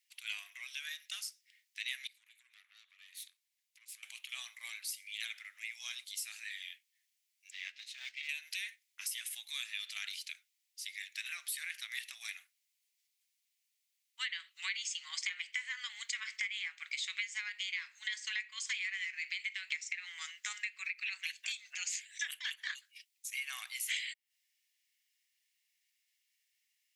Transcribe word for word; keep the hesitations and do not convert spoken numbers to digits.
postulado en rol de ventas, tenía mi currículum armado para eso. Porque fue postulado en rol similar, pero no igual quizás de, de atención al cliente, hacía foco desde otra arista. Así que tener opciones también está bueno. Bueno, buenísimo. O sea, me estás dando mucha más tarea, porque yo pensaba que era una sola cosa y ahora de repente tengo que hacer un montón de currículos distintos. Sí, no, y sí.